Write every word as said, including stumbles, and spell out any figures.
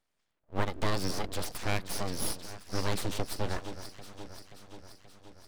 What it does is it just practices relationships that are